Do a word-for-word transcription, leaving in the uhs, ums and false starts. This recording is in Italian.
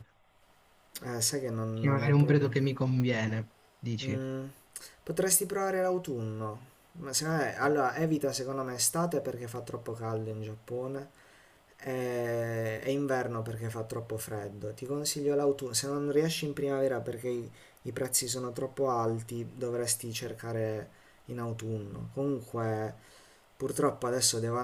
Eh, sai che non, Sì, non è magari un periodo proprio... che mi conviene, dici? Mm, potresti provare l'autunno. Ma secondo me, allora, evita secondo me estate perché fa troppo caldo in Giappone e, e inverno perché fa troppo freddo. Ti consiglio l'autunno. Se non riesci in primavera perché i, i prezzi sono troppo alti, dovresti cercare in autunno. Comunque, purtroppo adesso devo